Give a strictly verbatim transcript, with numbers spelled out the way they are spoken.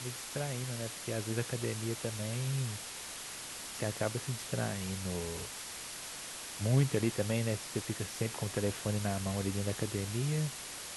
me distraindo, né? Porque às vezes a academia também você acaba se distraindo muito ali também, né? Você fica sempre com o telefone na mão ali dentro da academia.